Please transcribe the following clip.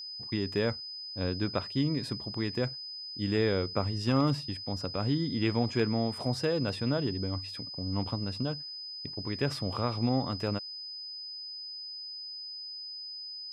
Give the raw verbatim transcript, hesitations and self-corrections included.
propriétaire euh, de parking. Ce propriétaire, il est euh, parisien, si je pense à Paris. Il est éventuellement français, national. Il y a des bailleurs qui sont, qui ont une empreinte nationale. Les propriétaires sont rarement internationaux.